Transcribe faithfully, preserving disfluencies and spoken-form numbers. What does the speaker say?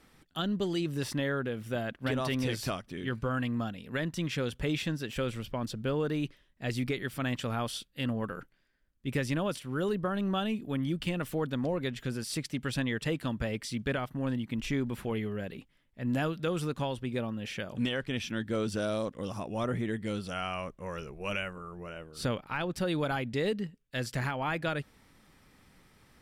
unbelieve this narrative that renting TikTok, is dude. You're burning money. Renting shows patience. It shows responsibility as you get your financial house in order. Because you know what's really burning money? When you can't afford the mortgage because it's sixty percent of your take-home pay because you bit off more than you can chew before you're ready. And that, those are the calls we get on this show. And the air conditioner goes out, or the hot water heater goes out, or the whatever, whatever. So I will tell you what I did as to how I got a